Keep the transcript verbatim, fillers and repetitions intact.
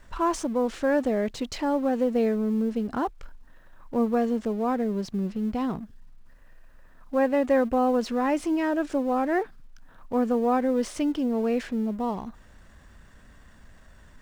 possible further to tell whether they were moving up or whether the water was moving down. Whether their ball was rising out of the water or the water was sinking away from the ball.